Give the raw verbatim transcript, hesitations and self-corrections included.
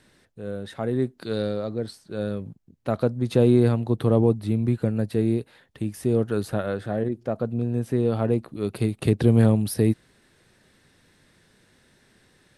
अ, शारीरिक अ, अगर स- अ, ताकत भी चाहिए हमको, थोड़ा बहुत जिम भी करना चाहिए ठीक से। और शा- शारीरिक ताकत मिलने से हर एक खे, क्षेत्र में हम सही